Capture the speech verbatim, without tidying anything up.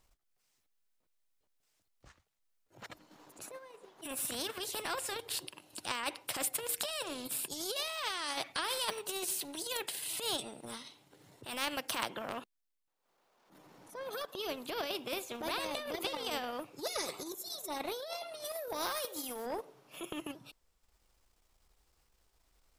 So as you can see, we can also add custom skins. Yeah, I am this weird thing. And I'm a cat girl. So I hope you enjoyed this but random uh, video. Uh, yeah, this is a random video.